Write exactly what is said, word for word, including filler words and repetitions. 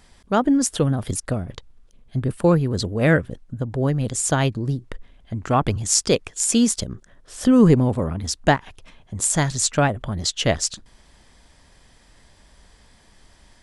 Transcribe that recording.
Robin was thrown off his guard, and before he was aware of it, the boy made a side leap, and dropping his stick, seized him, threw him over on his back, and sat astride upon his chest.